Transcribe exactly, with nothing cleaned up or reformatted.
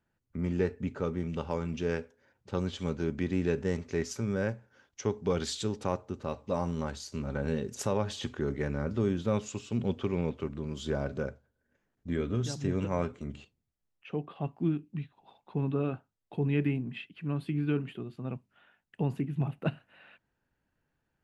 Millet bir kavim daha önce tanışmadığı biriyle denkleşsin ve çok barışçıl tatlı tatlı anlaşsınlar. Hani savaş çıkıyor genelde, o yüzden susun oturun oturduğunuz yerde diyordu Ya Stephen burada Hawking. çok haklı bir konuda konuya değinmiş. iki bin on sekizde ölmüştü o da sanırım. on sekiz Mart'ta.